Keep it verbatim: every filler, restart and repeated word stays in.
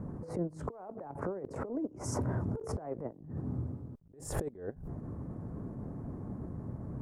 soon scrubbed after its release. Let's dive in. This figure